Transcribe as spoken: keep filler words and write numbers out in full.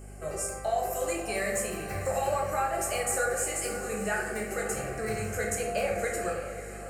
All fully guaranteed. For all our products and services, including document printing, three D printing, and printer